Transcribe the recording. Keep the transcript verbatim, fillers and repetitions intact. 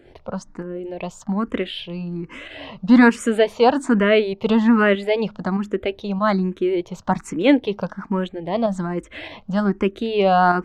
Ты просто иной раз смотришь и берешься за сердце, да, и переживаешь за них, потому что такие маленькие эти спортсменки, как их можно, да, назвать, делают такие